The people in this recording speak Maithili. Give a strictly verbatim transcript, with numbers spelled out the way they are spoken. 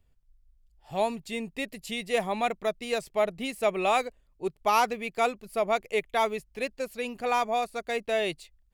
हम चिन्तित छी जे हमर प्रतिस्पर्धीसभ लग उत्पाद विकल्पसभक एकटा विस्तृत शृङ्खला भऽ सकैत अछि।